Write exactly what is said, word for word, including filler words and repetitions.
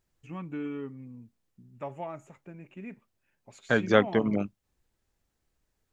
besoin de, d'avoir un certain équilibre. Parce que sinon, euh, Exactement.